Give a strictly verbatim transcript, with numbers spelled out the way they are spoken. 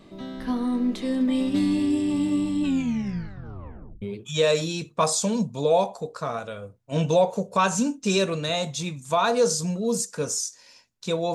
Come to me. E aí passou um bloco, cara, um bloco quase inteiro, né, de várias músicas que eu